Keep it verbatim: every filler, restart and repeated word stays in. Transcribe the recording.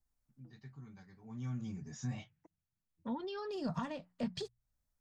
出てくるんだけど、オニオンリングですね。オニオンリング、あれ、え、ピッ